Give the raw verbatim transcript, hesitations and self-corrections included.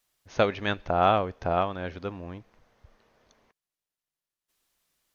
saúde mental e tal, né? Ajuda muito.